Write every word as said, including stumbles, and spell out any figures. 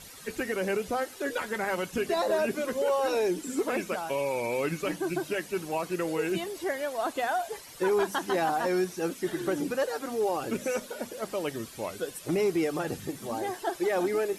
a ticket ahead of time, they're not gonna have a ticket. That happened once. Somebody's like, oh, and he's like dejected, walking away. You didn't turn and walk out. It was, yeah, it was, it was super depressing. But that happened once. I felt like it was twice. But maybe it might have been twice. But yeah, we run into